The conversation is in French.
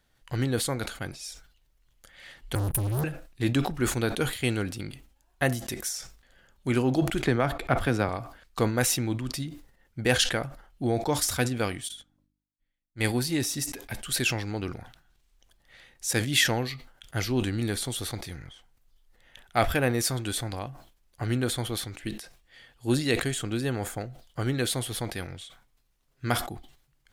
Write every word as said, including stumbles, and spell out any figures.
en mille neuf cent quatre-vingt-dix. Dans le total, les deux couples fondateurs créent une holding, Inditex, où ils regroupent toutes les marques après Zara, comme Massimo Dutti, Bershka ou encore Stradivarius. Mais Rossi assiste à tous ces changements de loin. Sa vie change un jour de mille neuf cent soixante et onze. Après la naissance de Sandra, en mille neuf cent soixante-huit, Rossi accueille son deuxième enfant en mille neuf cent soixante et onze, Marco.